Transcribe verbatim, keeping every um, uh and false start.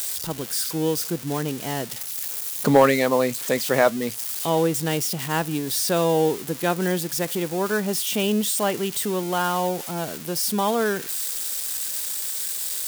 Public Schools. Good morning, Ed. Good morning, Emily. Thanks for having me. Always nice to have you. So the governor's executive order has changed slightly to allow uh, the smaller